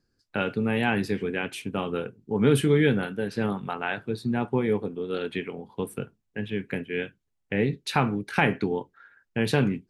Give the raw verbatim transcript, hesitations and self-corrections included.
呃东南亚一些国家吃到的。我没有去过越南，但像马来和新加坡也有很多的这种河粉，但是感觉哎差不太多。但是像你